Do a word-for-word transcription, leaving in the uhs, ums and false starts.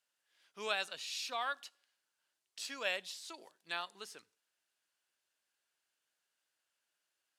who has a sharp, two-edged sword. Now, listen.